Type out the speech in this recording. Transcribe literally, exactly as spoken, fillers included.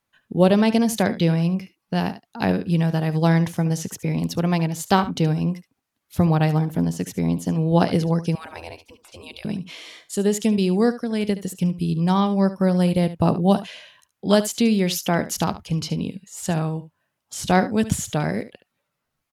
What am I going to start doing that I, you know, that I've learned from this experience? What am I going to stop doing from what I learned from this experience? And what is working? What am I going to continue doing? So this can be work related. This can be non-work related, but what, let's do your start, stop, continue. So start with start.